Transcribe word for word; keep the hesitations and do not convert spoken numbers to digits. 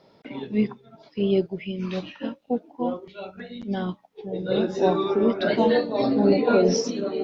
bikwiye guhinduka kuko ntakuntu wakubitwa nkumukozi